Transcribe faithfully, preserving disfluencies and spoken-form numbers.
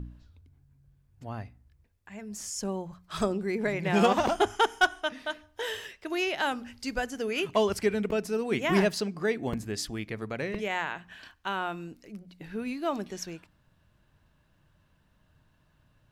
Why? I'm so hungry right now. Can we um, do Buds of the Week? Oh, let's get into Buds of the Week. Yeah. We have some great ones this week, everybody. Yeah. Um, who are you going with this week?